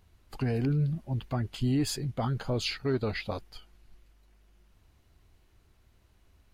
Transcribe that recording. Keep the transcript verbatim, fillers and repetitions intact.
Industriellen und Bankiers im Bankhaus Schröder statt.